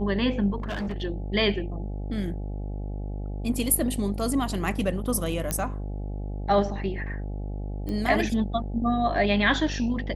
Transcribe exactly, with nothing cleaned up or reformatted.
هو لازم بكره انزل جيم، لازم. امم انتي لسه مش منتظمه عشان معاكي بنوته صغيره، صح؟ اه صحيح. انا مش معلش. منتظمه يعني عشر شهور